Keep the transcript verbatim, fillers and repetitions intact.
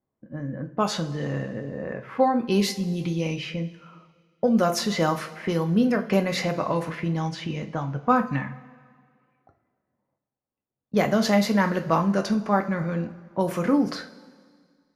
een, een passende uh, vorm is, die mediation, omdat ze zelf veel minder kennis hebben over financiën dan de partner. Ja, dan zijn ze namelijk bang dat hun partner hun overroelt.